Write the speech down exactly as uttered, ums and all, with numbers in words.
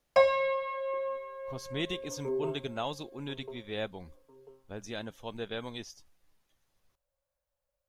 Kosmetik ist im Grunde genauso unnötig wie Werbung, weil sie eine Form der Werbung ist.